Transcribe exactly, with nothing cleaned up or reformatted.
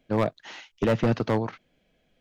اللي هو يلاقي فيها تطور.